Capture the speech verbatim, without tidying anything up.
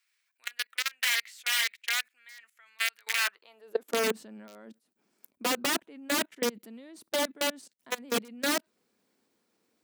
when the Klondike strike dragged men from all the world into the frozen north. But Buck did not read the newspapers, and he did not